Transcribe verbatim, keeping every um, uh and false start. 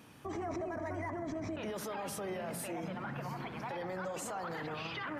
¡Qué barbaridad! Yo solo soy así. Tremendo saña, ¿no?